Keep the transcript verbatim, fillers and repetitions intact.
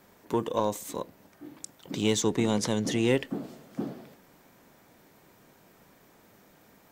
output of T S O P one seven three eight.